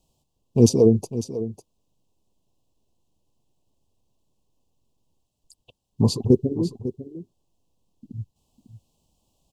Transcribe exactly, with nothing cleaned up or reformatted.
اسأل انت اسأل انت. مسرحية نيلي.